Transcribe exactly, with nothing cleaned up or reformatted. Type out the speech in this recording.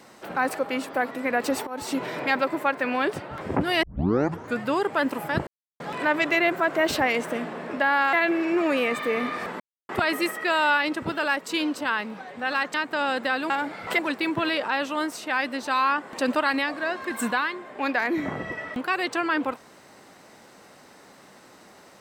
alți copii și practică de acest sport și mi-a plăcut foarte mult. Nu e dur pentru fete? La vedere poate așa este, dar nu este. Tu ai zis că ai început de la cinci ani, de la ceată de-a lungul timpului ai ajuns și ai deja centura neagră. Câți ani? Un an. În care e cel mai important?